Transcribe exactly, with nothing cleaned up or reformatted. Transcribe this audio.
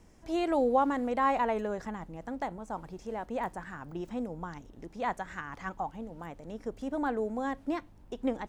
พี่รู้ว่ามันไม่ได้อะไรเลยขนาดนี้ตั้งแต่เมื่อสองอาทิตย์ที่แล้วพี่อาจจะหาบรีฟให้หนูใหม่หรือพี่อาจจะหาทางออกให้หนูใหม่แต่นี่คือพี่เพิ่งมารู้เมื่อเนี่ยอีกหนึ่งอา